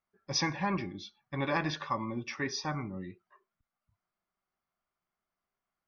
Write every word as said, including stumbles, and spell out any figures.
at Saint Andrews and at Addiscombe Military Seminary.